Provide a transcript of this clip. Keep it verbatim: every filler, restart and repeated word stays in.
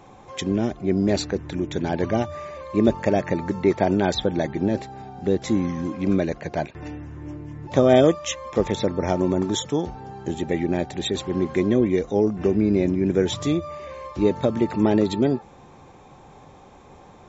እና የሚያስከትሉትን አደጋ የመከላከል ግዴታና አስፈላጊነት በትይዩ ይመለከታል። ተወያዮች ፕሮፌሰር ብርሃኑ መንግስቱ እዚህ በዩናይትድ ስቴትስ በሚገኘው የኦልድ ዶሚኒየን ዩኒቨርሲቲ የፐብሊክ ማኔጅመንት